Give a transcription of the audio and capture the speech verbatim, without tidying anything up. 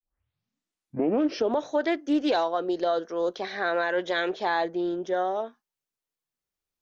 مامان شما خودت دیدی آقا میلاد رو که همه رو جمع کردی اینجا؟